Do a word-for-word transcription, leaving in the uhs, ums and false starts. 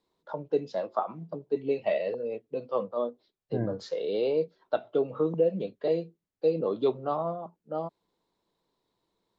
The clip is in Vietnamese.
thông tin sản phẩm, thông tin liên hệ đơn thuần thôi, thì Ừm. mình sẽ tập trung hướng đến những cái cái nội dung nó nó